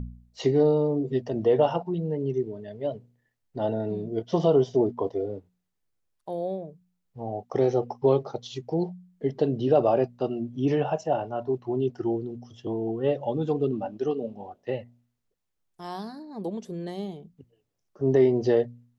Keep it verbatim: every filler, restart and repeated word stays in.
지금 일단 내가 하고 있는 일이 뭐냐면 나는 응. 웹소설을 쓰고 있거든. 어, 어, 그래서 그걸 가지고 일단 네가 말했던 일을 하지 않아도 돈이 들어오는 구조에 어느 정도는 만들어 놓은 것 같아. 아, 너무 좋네. 근데 이제